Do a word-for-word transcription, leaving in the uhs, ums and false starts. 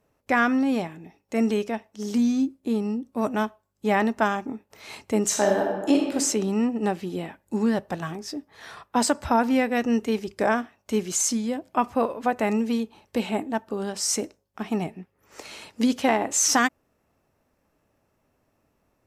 gamle hjerne, den ligger lige inde under hjernebarken. Den træder ind på scenen, når vi er ude af balance, og så påvirker den det, vi gør, det vi siger, og på hvordan vi behandler både os selv og hinanden. Vi kan sagtens